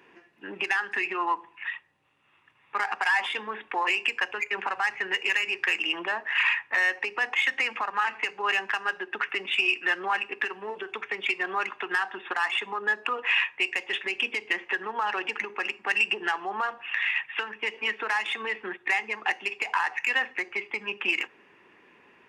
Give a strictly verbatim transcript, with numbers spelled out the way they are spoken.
gyventojų prašymus, poreikį, kad tokia informacija yra reikalinga. Taip pat šita informacija buvo renkama du tūkstančiai vienuoliktų metų surašymo metu, tai kad išlaikyti tęstinumą, rodiklių palyginamumą su ankstesniais surašymais nusprendėm atlikti atskirą statistinį tyrimą.